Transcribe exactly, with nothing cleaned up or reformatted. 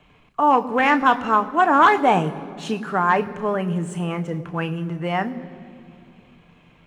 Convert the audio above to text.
"Oh, Grandpapa, what are they?" she cried, pulling his hand and pointing to them.